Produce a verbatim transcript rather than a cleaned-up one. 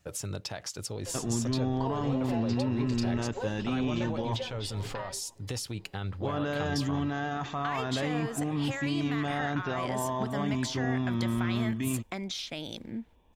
that's in the text. It's always such a wonderful way to read the text. And I wonder what you've chosen for us this week and where it comes from. I chose Harry met her eyes with a mixture of defiance and shame.